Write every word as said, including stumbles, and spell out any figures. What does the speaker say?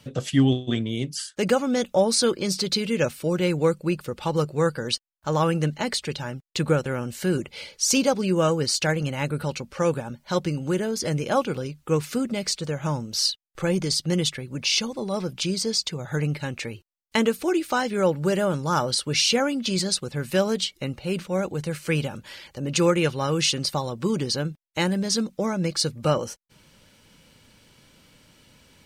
the fuel he needs. The government also instituted a four-day work week for public workers, allowing them extra time to grow their own food. C W O is starting an agricultural program helping widows and the elderly grow food next to their homes. Pray this ministry would show the love of Jesus to a hurting country. And a forty-five-year-old widow in Laos was sharing Jesus with her village and paid for it with her freedom. The majority of Laotians follow Buddhism, animism, or a mix of both.